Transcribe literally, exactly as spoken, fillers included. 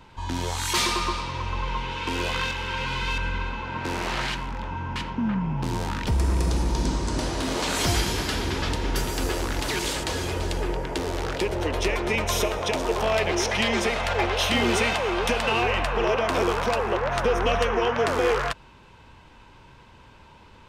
Projecting, self-justifying, excusing, accusing, denying. Well, I don't have a problem. There's nothing wrong with me.